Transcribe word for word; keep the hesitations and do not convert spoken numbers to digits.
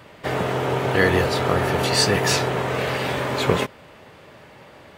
There it is, R fifty-six.